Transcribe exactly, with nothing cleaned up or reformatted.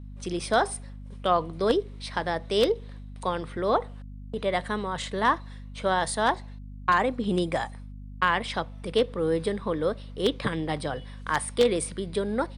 Chilli sauce, টক দই, সাদা তেল, কর্নফ্লোর, কেটে রাখা মশলা, সয়া সস আর ভিনিগার। আর সব থেকে প্রয়োজন হলো এই ঠান্ডা জল। আজকের রেসিপির জন্য